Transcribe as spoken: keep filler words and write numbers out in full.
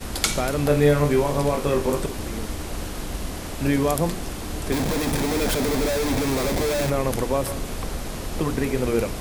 താരം തന്നെയാണ് വിവാഹ വാർത്തകൾ പുറത്തു. വിവാഹം തിരുപ്പതി തിരുമല ക്ഷേത്രത്തിലായിരിക്കും നടക്കുക എന്നാണ് പ്രഭാസ് വിട്ടിരിക്കുന്ന വിവരം.